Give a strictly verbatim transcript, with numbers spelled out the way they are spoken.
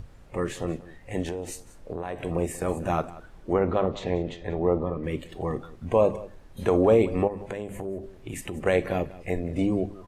person and just lie to myself that we're gonna change and we're gonna make it work. But the way more painful is to break up and deal